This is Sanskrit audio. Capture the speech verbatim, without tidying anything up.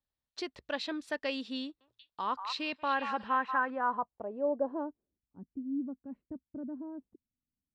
चित्प्रशंसकैः आक्षेपार्हभाषायाः प्रयोगः अतीव कष्टप्रदः अस्ति।